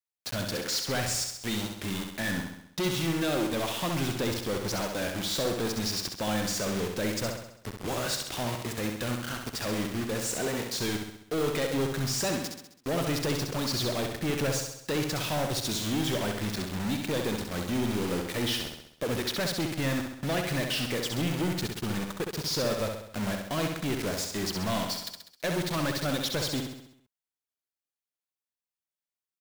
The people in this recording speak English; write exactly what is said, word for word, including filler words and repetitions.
turn to ExpressVPN. Did you know there are hundreds of data brokers out there whose sole business is to buy and sell your data? The worst part is they don't have to tell you who they're selling it to or get your consent. One of these data points is your I P address. Data harvesters use your I P to uniquely identify you and your location. But with ExpressVPN, my connection gets rerouted to an encrypted server and my I P address is masked. Every time I turn ExpressVPN